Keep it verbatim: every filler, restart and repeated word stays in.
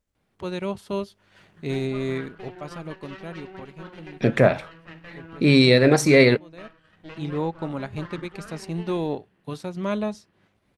poderosos eh, o pasa lo contrario. Por ejemplo, en Eh, Nicaragua, Claro. el Y presidente además, si toma el hay, poder y luego como la gente ve que está haciendo cosas malas,